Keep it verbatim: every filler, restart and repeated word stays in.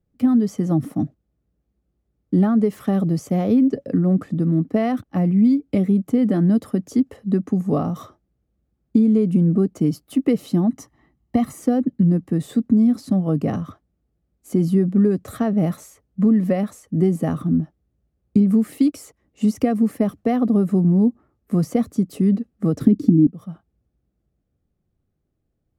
qu'un de ses enfants. L'un des frères de Saïd, l'oncle de mon père, a lui hérité d'un autre type de pouvoir. Il est d'une beauté stupéfiante, personne ne peut soutenir son regard. Ses yeux bleus traversent, bouleversent, désarment. Il vous fixe jusqu'à vous faire perdre vos mots, vos certitudes, votre équilibre.